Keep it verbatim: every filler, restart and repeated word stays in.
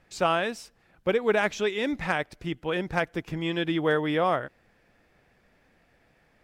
size, but it would actually impact people, impact the community where we are.